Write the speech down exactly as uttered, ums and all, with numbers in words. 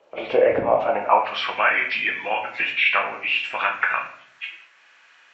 Ritter er kam auf an den Autos vorbei, die im Morgenlichtstau nicht vorankamen.